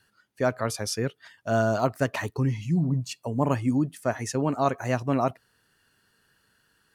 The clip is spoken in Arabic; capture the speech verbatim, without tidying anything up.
في ارك عرس حيصير آه ارك ذاك حيكون هيوج او مره هيوج، فحيسوون ارك هياخذون الارك